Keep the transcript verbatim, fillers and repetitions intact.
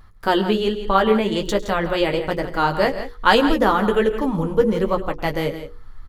கல்வியில் பாலின ஏற்றத்தாழ்வை அடைப்பதற்காக ஐம்பது ஆண்டுகளுக்கும் முன்பு நிறுவப்பட்டது.